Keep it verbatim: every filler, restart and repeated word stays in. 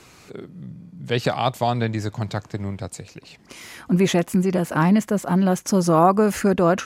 welche Art waren denn diese Kontakte nun tatsächlich? Und wie schätzen Sie das ein? Ist das Anlass zur Sorge für Deutsch